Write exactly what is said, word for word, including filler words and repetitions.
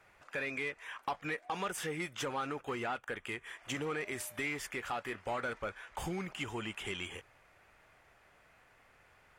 करेंगे अपने अमर शहीद जवानों को याद करके जिन्होंने इस देश के खातिर बॉर्डर पर खून की होली खेली है।